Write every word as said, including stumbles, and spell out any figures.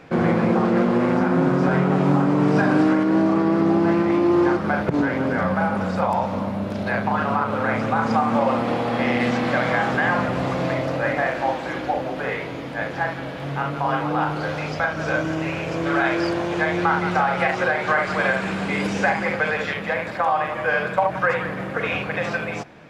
Their final lap of the race, last lap on, is going out now, which means they head on to what will be their tenth and final lap. So Lee Spencer leads the race. James McIntyre, yesterday's race winner, in second position. James Carney third. The top three pretty equidistantly.